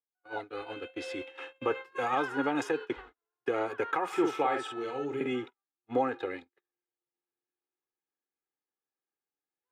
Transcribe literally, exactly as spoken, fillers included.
on the on the P C. But uh, as Nirvana said, the, the the curfew flights we're already monitoring.